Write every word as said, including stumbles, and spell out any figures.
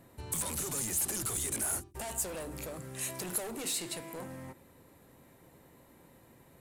Wątroba jest tylko jedna. Ta, Cureńko, tylko ubierz się ciepło.